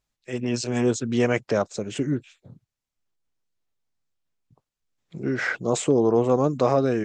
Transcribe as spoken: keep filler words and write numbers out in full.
En iyisi veriyorsa bir yemek de yapsanız. Üf, üf, nasıl olur o zaman daha da iyi.